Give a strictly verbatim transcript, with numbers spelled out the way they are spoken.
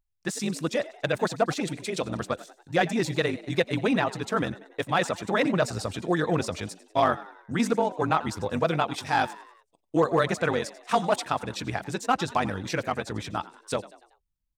This seems legit. And then, of course, if numbers change, we can change all the numbers. But the idea is you get a you get a way now to determine if my assumptions or anyone else's assumptions or your own assumptions are reasonable or not reasonable, and whether or not we should have, or or I guess better way is how much confidence should we have? Because it's not just binary. We should have confidence or we should not. So